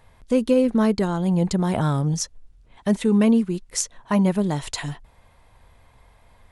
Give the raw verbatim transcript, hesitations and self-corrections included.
They gave my darling into my arms, and through many weeks I never left her.